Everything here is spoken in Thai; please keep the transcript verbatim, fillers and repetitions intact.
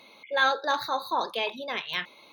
แล้วแล้วเขาขอแกที่ไหนอะ